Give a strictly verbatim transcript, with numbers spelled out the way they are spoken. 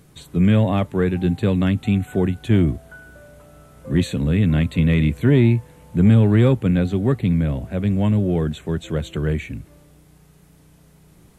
The mill operated until nineteen forty-two. Recently, in nineteen eighty-three, the mill reopened as a working mill, having won awards for its restoration.